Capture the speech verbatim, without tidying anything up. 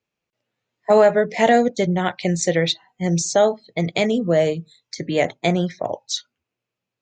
However, Peto did not consider himself in any way to be at any fault.